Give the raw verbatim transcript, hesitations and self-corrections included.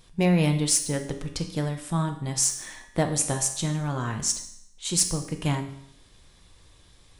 Mary understood the particular fondness that was thus generalized. She spoke again.